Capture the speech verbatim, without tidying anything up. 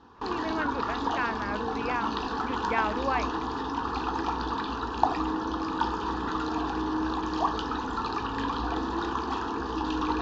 นี่เป็นวันหยุดราชการนะรู้หรือยังหยุดยาวด้วย